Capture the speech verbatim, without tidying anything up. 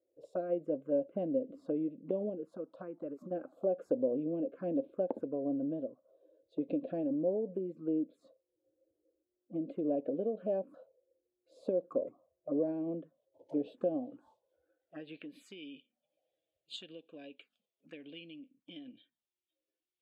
sides of the pendant. So you don't want it so tight that it's not flexible. You want it kind of flexible in the middle. So you can kind of mold these loops into like a little half circle around your stone. As you can see, it should look like they're leaning in.